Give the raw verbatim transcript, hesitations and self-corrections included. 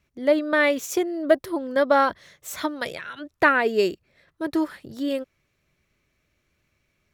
ꯂꯩꯃꯥꯏ ꯁꯤꯟꯕ ꯊꯨꯡꯅꯕ ꯁꯝ ꯃꯌꯥꯝ ꯇꯥꯏꯌꯦ꯫ ꯃꯗꯨ ꯌꯦꯡ